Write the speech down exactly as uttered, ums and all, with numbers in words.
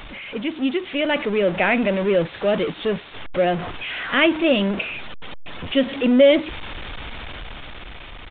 it just you just feel like a real gang and a real squad. It's just brilliant. I think just immerse